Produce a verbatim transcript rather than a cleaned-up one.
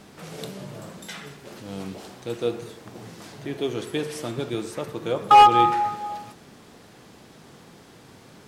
Tātad divtūkstoš piecpadsmitā. gada divdesmit astotajā oktobrī